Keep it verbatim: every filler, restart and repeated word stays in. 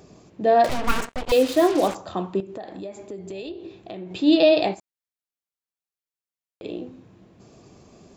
The investigation was completed yesterday and P A